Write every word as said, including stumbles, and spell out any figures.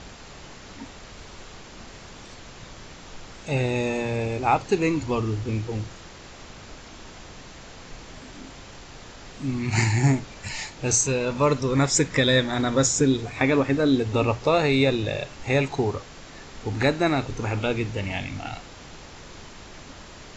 آه لعبت بينج برضه، بينج بونج. مم. بس برضه نفس الكلام، انا بس الحاجه الوحيده اللي اتدربتها هي ال... هي الكوره، وبجد انا كنت بحبها جدا يعني. ما